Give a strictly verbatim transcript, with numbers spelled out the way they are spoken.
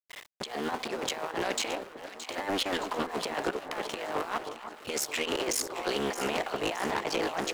જનમત યોજાવાનો છે, તેના વિશે લોકોમાં જાગૃતતા કેળવવા હિસ્ટ્રી ઇઝ કોલિંગ નામે અભિયાન આજે લોન્ચ